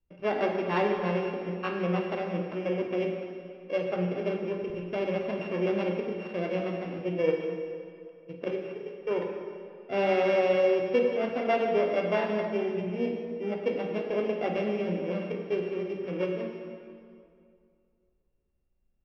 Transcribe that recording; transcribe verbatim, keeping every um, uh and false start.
بقى بتتعلم عليه في الحمل مثلا الحمل اللي انت لسه، آه، فمش قادره تروحي تشتغلي مثلا الشغلانه اللي كنت بتشتغليها مثلا قبل ابتديتي الشغل. آه الطفل مثلا بعد بعد ما تولديه ممكن اسباب تقول لك اداني يوم، ينفع تزودي في مدته.